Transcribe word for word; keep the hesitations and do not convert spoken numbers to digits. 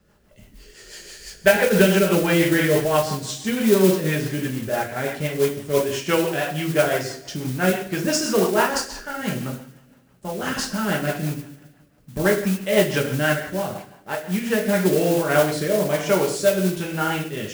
Back at the Dungeon of the Wave Radio Boston Studios, it is good to be back. I can't wait to throw this show at you guys tonight, because this is the last time, the last time I can break the edge of nine o'clock. I, usually I kind of go over and I always say, oh, my show is seven to nine-ish.